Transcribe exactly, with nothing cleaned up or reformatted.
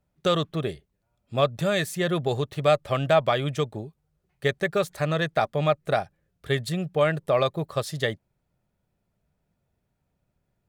ଶୀତ ଋତୁରେ, ମଧ୍ୟ ଏସିଆରୁ ବହୁଥିବା ଥଣ୍ଡା ବାୟୁ ଯୋଗୁଁ କେତେକ ସ୍ଥାନରେ ତାପମାତ୍ରା ଫ୍ରିଜିଂ ପଏଣ୍ଟ ତଳକୁ ଖସିଯାଇ ।